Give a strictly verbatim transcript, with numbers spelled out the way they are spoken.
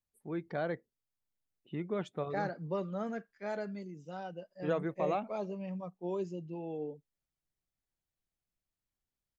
Ui, cara, que gostosa. Cara, banana caramelizada Tu já ouviu é, é falar? quase a mesma coisa do.